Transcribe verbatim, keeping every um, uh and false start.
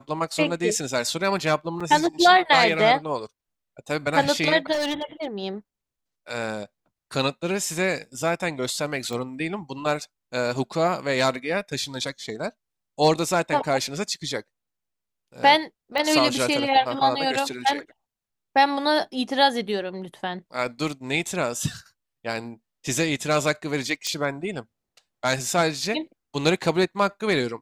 cevaplamak zorunda Peki. değilsiniz her soruyu ama cevaplamanız sizin için Kanıtlar daha nerede? yararlı olur. E, tabii ben her şeyi Kanıtları da öğrenebilir miyim? e, kanıtları size zaten göstermek zorunda değilim. Bunlar e, hukuka ve yargıya taşınacak şeyler. Orada zaten Tamam. karşınıza çıkacak. E, Ben ben öyle bir savcılar şeyle tarafından falan da yargılanıyorum. Ben gösterilecek. ben buna itiraz ediyorum lütfen. E, dur ne itiraz? Yani size itiraz hakkı verecek kişi ben değilim. Ben size sadece Kim? bunları kabul etme hakkı veriyorum.